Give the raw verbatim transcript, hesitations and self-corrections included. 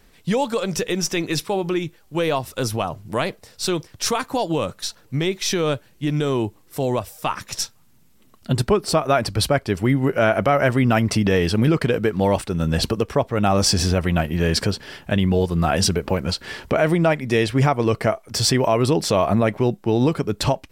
your gut instinct is probably way off as well, right? So track what works. Make sure you know for a fact. And to put that into perspective, we uh, about every ninety days, and we look at it a bit more often than this, but the proper analysis is every ninety days because any more than that is a bit pointless. But every ninety days, we have a look at to see what our results are, and like we'll we'll look at the top